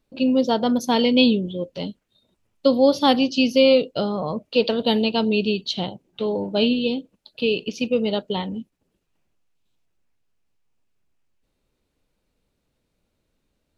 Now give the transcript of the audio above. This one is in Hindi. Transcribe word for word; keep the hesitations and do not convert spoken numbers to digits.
कुकिंग में ज्यादा मसाले नहीं यूज होते हैं। तो वो सारी चीजें केटर करने का मेरी इच्छा है, तो वही है कि इसी पे मेरा प्लान है।